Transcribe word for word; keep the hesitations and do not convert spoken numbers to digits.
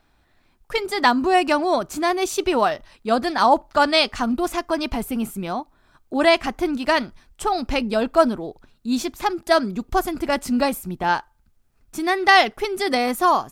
퀸즈 남부의 경우 지난해 십이월 팔십구 건의 강도 사건이 발생했으며 올해 같은 기간 총 백십 건으로 이십삼 점 육 퍼센트가 증가했습니다. 지난달 퀸즈 내에서